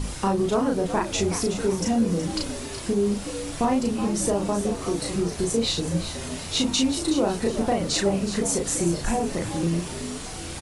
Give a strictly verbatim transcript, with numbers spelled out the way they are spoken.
I would honour the factory superintendent who, finding himself unequal to his position, should choose to work at the bench where he could succeed perfectly.